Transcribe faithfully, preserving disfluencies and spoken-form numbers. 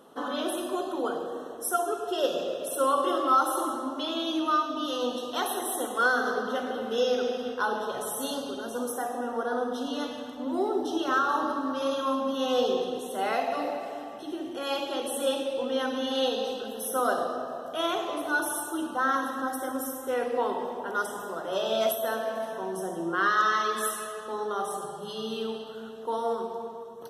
Natureza e cultura. Sobre o quê? Sobre o nosso meio ambiente. Essa semana, do dia primeiro ao dia cinco, nós vamos estar comemorando o Dia Mundial do Meio Ambiente, certo? O que, que é, quer dizer o meio ambiente, professora? É os nossos cuidados que nós temos que ter com a nossa floresta, com os animais, com o nosso rio, com